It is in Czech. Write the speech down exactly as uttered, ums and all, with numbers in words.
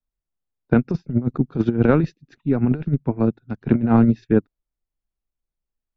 Tento snímek ukazuje realistický a moderní pohled na kriminální svět.